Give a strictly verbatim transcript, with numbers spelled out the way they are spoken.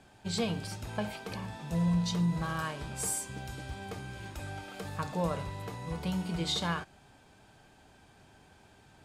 Gente, vai ficar bom demais. Agora, eu tenho que deixar